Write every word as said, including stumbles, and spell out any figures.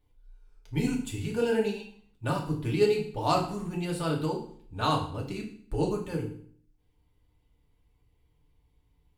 మీరు చెయ్యగలరని నాకు తెలియని పార్కూర్ విన్యాసాలతో నా మతి పోగొట్టారు!